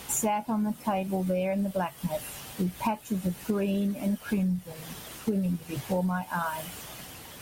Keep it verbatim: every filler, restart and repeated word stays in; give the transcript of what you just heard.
sat on the table there in the blackness, with patches of green and crimson swimming before my eyes.